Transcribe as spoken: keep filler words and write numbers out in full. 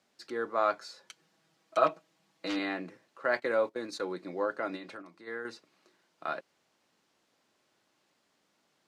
gearbox up and crack it open so we can work on the internal gears. Uh,